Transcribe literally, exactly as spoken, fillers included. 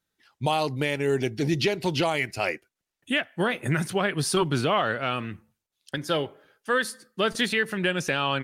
mild-mannered, the, the gentle giant type. Yeah, right. And that's why it was so bizarre. Um, and so first, let's just hear from Dennis Allen.